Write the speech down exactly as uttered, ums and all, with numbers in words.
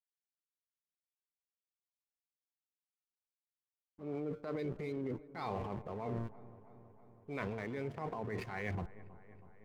มันจะเป็นเพลงยุคเก่าครับแต่ว่าหนังหลายเรื่องชอบเอาไปใช้อะครับ